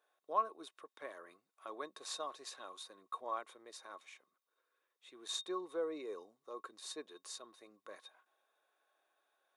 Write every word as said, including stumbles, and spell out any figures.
While it was preparing, I went to Satis house and inquired for Miss Havisham. She was still very ill, though considered something better.